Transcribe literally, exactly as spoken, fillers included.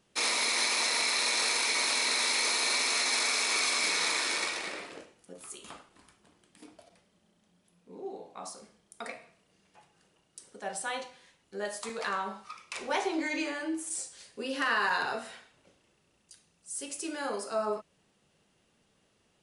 Let's see. Ooh, awesome. Okay, put that aside. Let's do our wet ingredients. We have sixty mils of